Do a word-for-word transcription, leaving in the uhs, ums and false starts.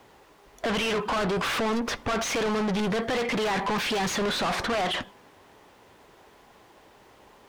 Abrir o código-fonte pode ser uma medida para criar confiança no software.